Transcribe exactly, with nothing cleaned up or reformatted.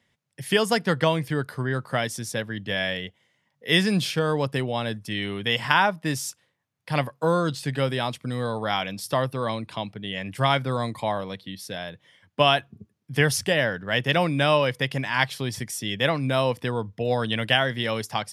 It feels like they're going through a career crisis every day. Isn't sure what they want to do. They have this kind of urge to go the entrepreneurial route and start their own company and drive their own car, like you said. But they're scared, right? They don't know if they can actually succeed. They don't know if they were born. You know, Gary Vee always talks